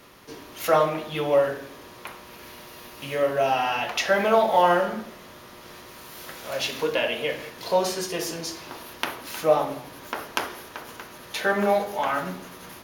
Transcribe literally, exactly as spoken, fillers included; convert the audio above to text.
from your, your uh, terminal arm, I should put that in here, closest distance from terminal arm